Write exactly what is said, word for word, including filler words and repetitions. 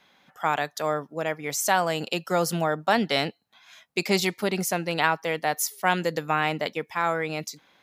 product or whatever you're selling, it grows more abundant because you're putting something out there that's from the divine that you're powering into